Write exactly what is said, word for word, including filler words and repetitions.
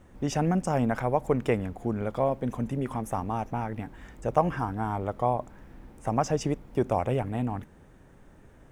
ดิฉันมั่นใจนะคะว่าคนเก่งอย่างคุณแล้วก็เป็นคนที่มีความสามารถมากเนี่ยจะต้องหางานแล้วก็สามารถใช้ชีวิตอยู่ต่อได้อย่างแน่นอน